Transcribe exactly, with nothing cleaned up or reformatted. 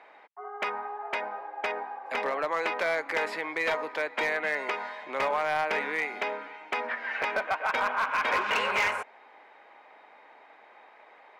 El problema de ustedes es que esa envidia que ustedes tienen no lo va a dejar de vivir.